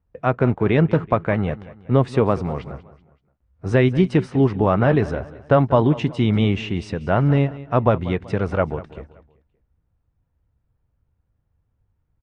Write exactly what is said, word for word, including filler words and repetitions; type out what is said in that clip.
О конкурентах пока нет, но все возможно. Зайдите в службу анализа, там получите имеющиеся данные об объекте разработки.